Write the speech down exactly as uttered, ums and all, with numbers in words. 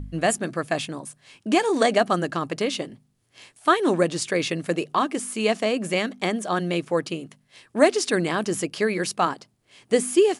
investment professionals. Get a leg up on the competition. Final registration for the August C F A exam ends on May fourteenth. Register now to secure your spot. The C F